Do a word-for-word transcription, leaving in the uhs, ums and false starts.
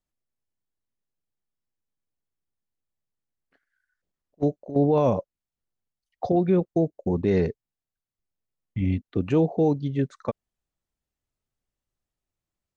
高校は工業高校で、えっと、情報技術科